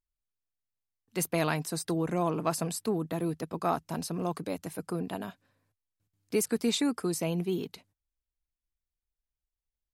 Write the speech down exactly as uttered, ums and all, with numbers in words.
Det spelade inte så stor roll vad som stod där ute på gatan som lockbete för kunderna. De skulle till sjukhuset invid.